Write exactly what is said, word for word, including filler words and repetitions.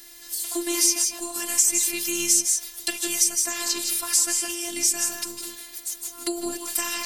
Comece agora a ser feliz, para que essa tarde te faça realizado. Boa tarde.